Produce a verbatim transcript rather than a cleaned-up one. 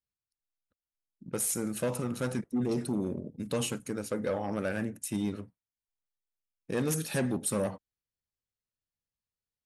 بس الفترة اللي فاتت دي لقيته انتشر كده فجأة وعمل أغاني كتير. هي الناس بتحبه بصراحة.